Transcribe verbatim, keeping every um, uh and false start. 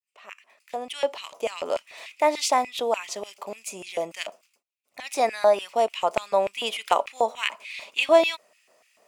怕，可能就会跑掉了。但是山猪啊是会攻击人的，而且呢也会跑到农地去搞破坏，也会用